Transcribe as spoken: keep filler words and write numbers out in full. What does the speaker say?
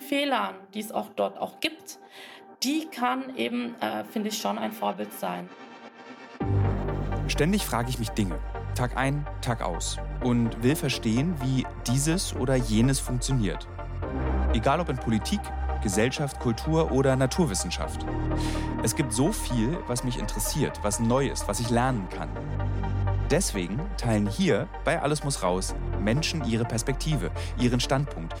Fehlern, die es auch dort auch gibt, die kann eben, äh, finde ich, schon ein Vorbild sein. Ständig frage ich mich Dinge, Tag ein, Tag aus, und will verstehen, wie dieses oder jenes funktioniert. Egal ob in Politik, Gesellschaft, Kultur oder Naturwissenschaft. Es gibt so viel, was mich interessiert, was neu ist, was ich lernen kann. Deswegen teilen hier bei Alles muss raus Menschen ihre Perspektive, ihren Standpunkt,